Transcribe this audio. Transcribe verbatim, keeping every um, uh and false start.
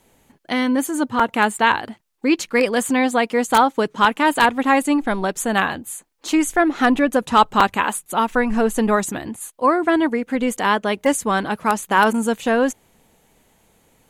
And this is a podcast ad. Reach great listeners like yourself with podcast advertising from Libsyn Ads. Choose from hundreds of top podcasts offering host endorsements, or run a reproduced ad like this one across thousands of shows